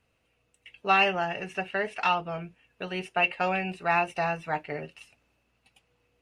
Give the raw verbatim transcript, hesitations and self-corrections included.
"Lila" is the first album released by Cohen's Ras Das Records.